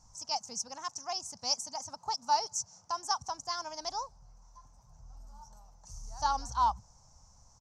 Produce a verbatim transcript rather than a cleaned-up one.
to get through. So we're going to have to race a bit. So let's have a quick vote. Thumbs up, thumbs down, or in the middle? Thumbs up.